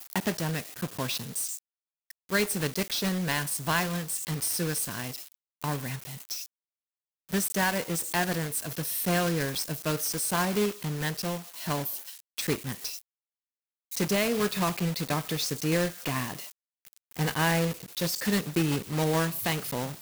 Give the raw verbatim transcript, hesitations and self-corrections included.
epidemic proportions. Rates of addiction, mass violence, and suicide are rampant. This data is evidence of the failures of both society and mental health treatment. Today, we're talking to Doctor Sadir Gad, and I just couldn't be more thankful